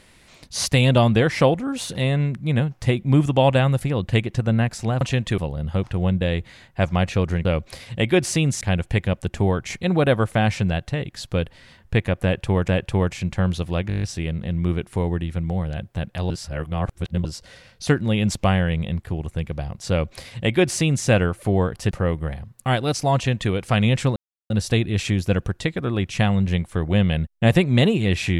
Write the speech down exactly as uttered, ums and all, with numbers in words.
stand on their shoulders and, you know, take move the ball down the field, take it to the next level, into it, and hope to one day have my children. So a good scene kind of pick up the torch in whatever fashion that takes, but pick up that torch, that torch in terms of legacy and, and move it forward even more. That that Ellis is certainly inspiring and cool to think about. So a good scene setter for today's program. All right, let's launch into it. Financial and estate issues that are particularly challenging for women. And I think many issues